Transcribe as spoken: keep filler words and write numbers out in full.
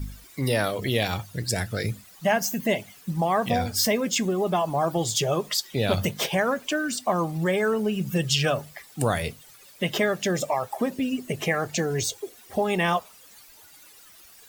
No, yeah, exactly. That's the thing. Marvel, yeah. say what you will about Marvel's jokes, yeah. but the characters are rarely the joke. Right. The characters are quippy. The characters point out